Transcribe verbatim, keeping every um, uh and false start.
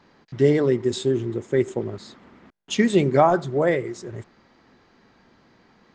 daily decisions of faithfulness, choosing God's ways and